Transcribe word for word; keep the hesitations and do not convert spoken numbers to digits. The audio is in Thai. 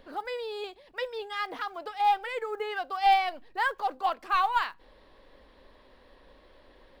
เขาไม่มีไม่มีงานทำเหมือนตัวเองไม่ได้ดูดีแบบตัวเองแล้วกดกดเขาอ่ะ